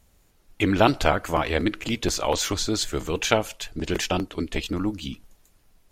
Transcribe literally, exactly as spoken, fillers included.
Im Landtag war er Mitglied des Ausschusses für Wirtschaft, Mittelstand und Technologie.